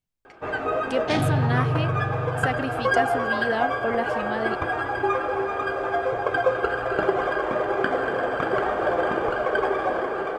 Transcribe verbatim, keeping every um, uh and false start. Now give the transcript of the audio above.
¿Qué personaje sacrifica su vida por la gema del...